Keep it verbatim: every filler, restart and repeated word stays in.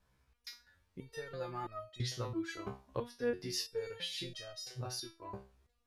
Inter la mano ĝis la buŝo ofte disverŝiĝas la supo.